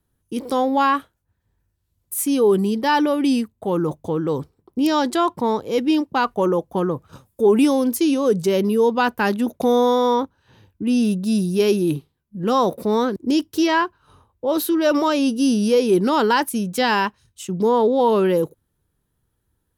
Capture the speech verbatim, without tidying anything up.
Ìtàn wa ti òní dá lórí kọ̀lọ̀kọ̀lọ̀. Ní ọjọ́ kan, ebi ń pa kọ̀lọ̀kọ̀lọ̀, kò rí ohun tí yóò jẹ ni ó bá tajú kán rí igi ìyeyè lọ́ọ̀kan. Ní kíá, ó súré mọ́ igi ìyeyè náà láti já a, ṣùgbọ́n ọwọ́ rẹ̀